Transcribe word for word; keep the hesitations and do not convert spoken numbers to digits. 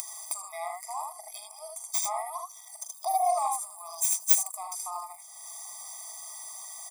to America, England, China, all over the world since my grandfather.